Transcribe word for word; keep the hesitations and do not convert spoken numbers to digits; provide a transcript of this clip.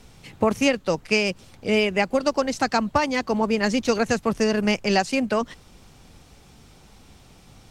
Por cierto, que eh, de acuerdo con esta campaña, como bien has dicho, gracias por cederme el asiento,